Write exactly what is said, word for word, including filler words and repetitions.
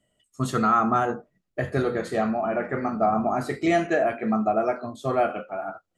funcionaba mal, este, lo que hacíamos era que mandábamos a ese cliente a que mandara la consola a reparar.